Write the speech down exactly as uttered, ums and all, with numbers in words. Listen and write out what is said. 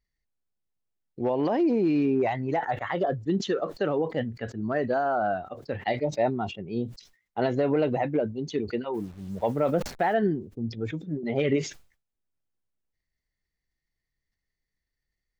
والله يعني لا، كحاجه ادفنتشر اكتر، هو كان كانت المايه ده اكتر حاجه، فاهم عشان ايه؟ انا زي ما بقول لك بحب الادفنتشر وكده والمغامره، بس فعلا كنت بشوف ان هي ريسك.